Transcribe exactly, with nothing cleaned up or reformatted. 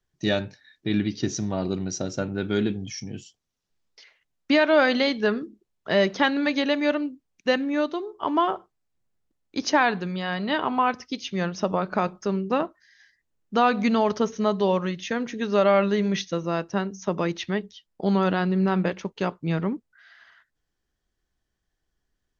diyen belli bir kesim vardır mesela. Sen de böyle mi düşünüyorsun? Bir ara öyleydim. Ee, kendime gelemiyorum demiyordum ama içerdim yani. Ama artık içmiyorum sabah kalktığımda. Daha gün ortasına doğru içiyorum. Çünkü zararlıymış da zaten sabah içmek. Onu öğrendiğimden beri çok yapmıyorum.